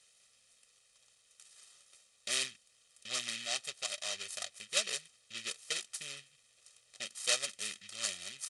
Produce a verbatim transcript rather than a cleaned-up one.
And when we multiply all this out together, we get thirteen point seven eight grams